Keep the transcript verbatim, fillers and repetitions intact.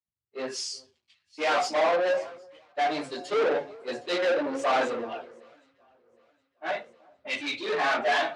It's, see how small it is? That means the tool is bigger than the size of the letter. Right? And if you do have that,